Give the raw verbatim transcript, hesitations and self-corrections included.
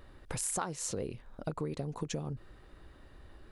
"Precisely," agreed Uncle John.